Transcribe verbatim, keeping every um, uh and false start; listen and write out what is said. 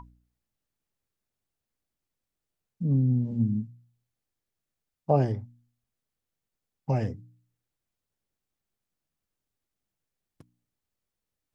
うん。はい。はい。